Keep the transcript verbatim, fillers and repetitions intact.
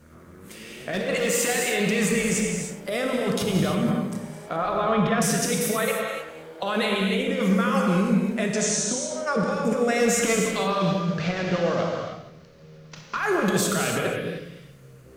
And it is set in Disney's Animal Kingdom, uh, allowing guests to take flight on a native mountain and to soar above the landscape of Pandora. I would describe it